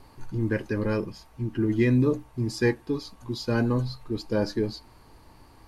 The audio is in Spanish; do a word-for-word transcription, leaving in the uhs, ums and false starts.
Invertebrados, incluyendo insectos, gusanos, crustáceos.